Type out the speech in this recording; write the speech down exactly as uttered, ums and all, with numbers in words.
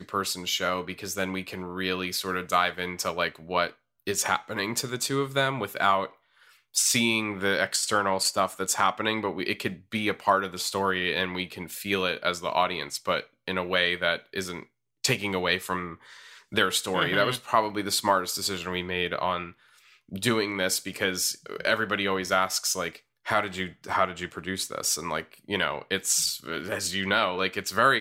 person show, because then we can really sort of dive into like what is happening to the two of them without seeing the external stuff that's happening, but we, it could be a part of the story and we can feel it as the audience, but in a way that isn't taking away from their story. Mm-hmm. That was probably the smartest decision we made on doing this, because everybody always asks like, how did you, how did you produce this? And like, you know, it's, as you know, like it's very